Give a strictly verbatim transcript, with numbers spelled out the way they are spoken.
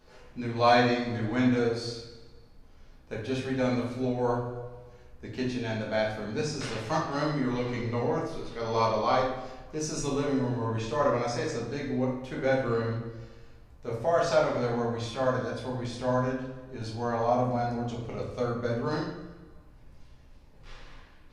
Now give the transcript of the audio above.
New lighting, new windows. They've just redone the floor, the kitchen and the bathroom. This is the front room. You're looking north, so it's got a lot of light. This is the living room where we started. When I say it's a big two bedroom, the far side over there where we started, that's where we started, is where a lot of landlords will put a third bedroom.